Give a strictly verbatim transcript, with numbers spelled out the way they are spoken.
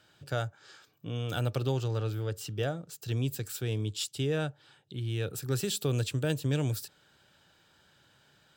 Она продолжила развивать себя, стремиться к своей мечте. И согласись, что на чемпионате мира мы